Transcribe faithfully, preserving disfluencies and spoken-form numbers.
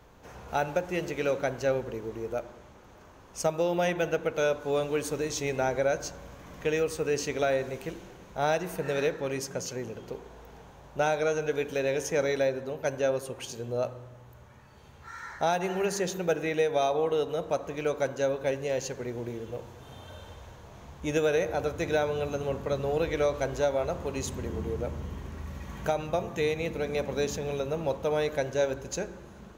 അൻപത്തിയഞ്ച് കിലോ കഞ്ചാവ് പിടികൂടിയത്. സംഭവവുമായി ബന്ധപ്പെട്ട് പൂവങ്കുഴി സ്വദേശി നാഗരാജ്, കിളിയൂർ സ്വദേശികളായ നിഖിൽ, ആരിഫ് എന്നിവരെ പോലീസ് കസ്റ്റഡിയിലെടുത്തു. നാഗരാജൻ്റെ വീട്ടിലെ രഹസ്യ അറയിലായിരുന്നു കഞ്ചാവ് സൂക്ഷിച്ചിരുന്നത്. ആര്യങ്കുഴി സ്റ്റേഷൻ പരിധിയിലെ വാവോട് നിന്ന് പത്ത് കിലോ കഞ്ചാവ് കഴിഞ്ഞ ആഴ്ച പിടികൂടിയിരുന്നു. ഇതുവരെ അതിർത്തി ഗ്രാമങ്ങളിൽ നിന്നും ഉൾപ്പെടെ നൂറ് കിലോ കഞ്ചാവാണ് പോലീസ് പിടികൂടിയത്. കമ്പം, തേനി തുടങ്ങിയ പ്രദേശങ്ങളിൽ നിന്നും മൊത്തമായി കഞ്ചാവ് എത്തിച്ച്